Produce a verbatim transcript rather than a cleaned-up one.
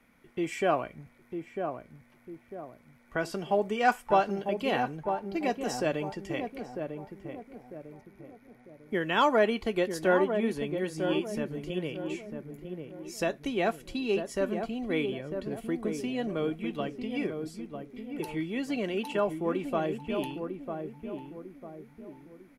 is showing, is showing, is showing. Press and hold the F button again to get the setting to take. You're now ready to get started using your Z eight seventeen H. Set the F T eight seventeen radio to the frequency and mode you'd like to use. If you're using an H L forty-five B,